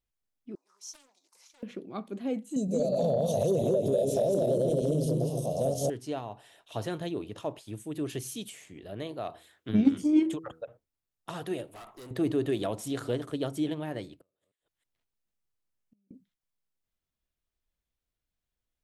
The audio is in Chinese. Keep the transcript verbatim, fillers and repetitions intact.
有有姓李的射手吗？不太记得了。哦，还有一个对，还有一个那个英雄好像是叫，好像他有一套皮肤就是戏曲的那个，嗯，虞姬。就是和啊，对，王，对对对，瑶姬和和瑶姬另外的一个，